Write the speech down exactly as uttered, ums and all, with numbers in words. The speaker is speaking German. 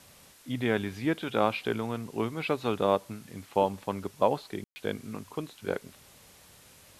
Idealisierte Darstellungen römischer Soldaten in Form von Gebrauchsgegenständen und Kunstwerken.